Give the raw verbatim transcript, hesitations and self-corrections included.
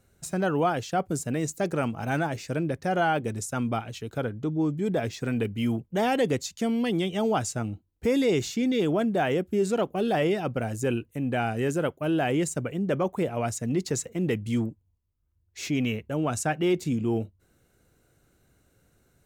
sanarwa a shafinsa na Instagram a ranar ashirin da tara ga Disamba a shekarar dubu biyu da ashirin da biyu. Ɗaya daga cikin manyan 'yan wasan, Pele shi ne wanda ya fi zura ƙwallaye a Brazil, inda ya zura ƙwallaye saba'in da bakwai a wasanni casa'in da biyu. Shi ne ɗan wasa ɗaya tilo